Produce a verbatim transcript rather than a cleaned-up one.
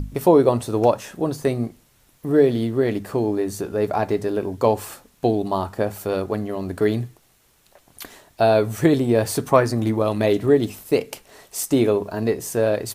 Before we go on to the watch, one thing really, really cool is that they've added a little golf ball marker for when you're on the green. Uh, really uh, surprisingly well made, really thick steel, and it's, uh, it's